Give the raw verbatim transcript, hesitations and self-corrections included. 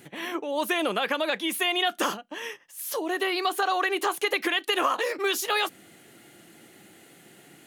大勢の仲間が犠牲になった。それで今さら俺に助けてくれってのは虫のよ。